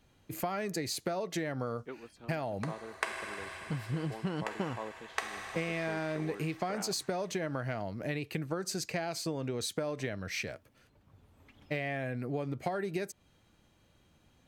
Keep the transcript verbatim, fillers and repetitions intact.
He finds a Spelljammer helm. And he finds a Spelljammer helm, and he converts his castle into a Spelljammer ship. And when the party gets